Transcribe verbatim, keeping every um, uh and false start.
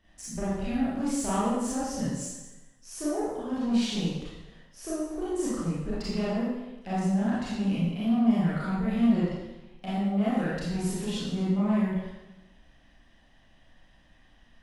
but apparently solid substance, so oddly shaped, so whimsically put together as not to be in any manner comprehended, and never to be sufficiently admired.